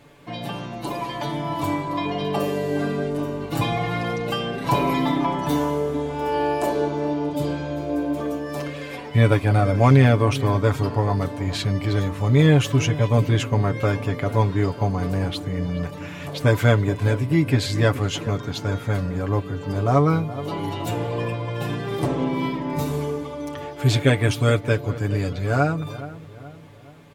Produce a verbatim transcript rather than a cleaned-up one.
Είναι τα κενά δαιμόνια εδώ στο δεύτερο πρόγραμμα της Ελληνικής Ραδιοφωνίας στους εκατόν τρία κόμμα επτά και εκατόν δύο κόμμα εννέα στην, στα εφ εμ για την Αττική και στις διάφορες συχνότητες στα εφ εμ για ολόκληρη την Ελλάδα. Φυσικά και στο ερτέκο τελεία τζι άρ.